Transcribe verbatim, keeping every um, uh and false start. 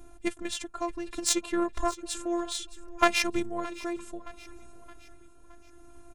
If Mister Copley can secure apartments for us, I shall be more than grateful.